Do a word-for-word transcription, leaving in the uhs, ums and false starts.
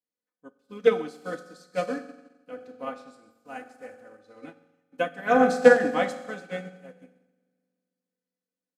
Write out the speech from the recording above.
Where Pluto was first discovered, Doctor Bosch is in Flagstaff, Arizona. Doctor Alan Stern, Vice President at the